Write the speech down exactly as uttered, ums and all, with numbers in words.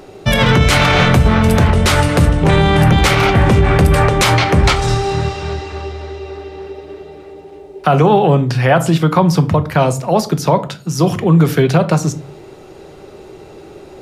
Hallo und herzlich willkommen zum Podcast Ausgezockt, Sucht ungefiltert. Das ist